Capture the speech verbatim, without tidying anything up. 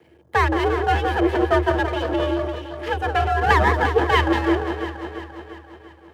แต่ถ้าเธอตัวเองทำตัวปกติดีเธอจะไปรู้แหละว่าคนที่แบบนั้น